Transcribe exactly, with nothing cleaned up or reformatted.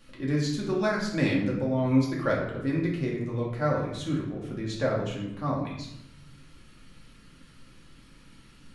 It is to the last name that belongs the credit of indicating the locality suitable for the establishing of colonies.